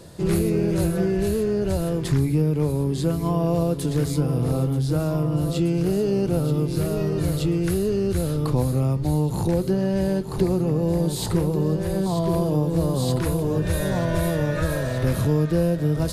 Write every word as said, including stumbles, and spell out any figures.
میرم توی روزنات زن زن جیرم جیرم کارمو خودت درست کن آقا به خودت